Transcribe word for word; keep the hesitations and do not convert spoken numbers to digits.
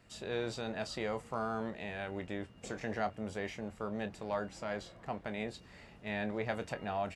This is an S E O firm, and we do search engine optimization for mid to large size companies, and we have a technology